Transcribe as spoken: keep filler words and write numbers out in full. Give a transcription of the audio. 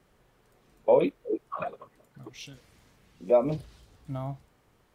Poi? Oh shit. You got me? No.